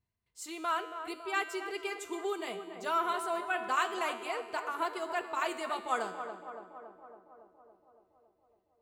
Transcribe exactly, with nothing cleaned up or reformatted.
श्रीमान, कृपया चित्र के छूबू नहि। जँ अहाँसँ ओहि पर दाग लागि गेल तऽ अहाँकेँ ओकर पाइ देबय पड़त।